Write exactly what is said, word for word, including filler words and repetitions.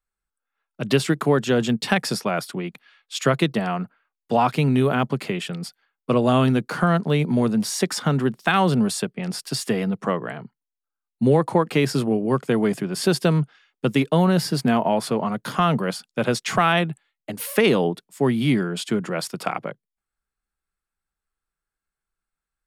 A district court judge in Texas last week struck it down, blocking new applications, but allowing the currently more than six hundred thousand recipients to stay in the program. More court cases will work their way through the system, but the onus is now also on a Congress that has tried and failed for years to address the topic.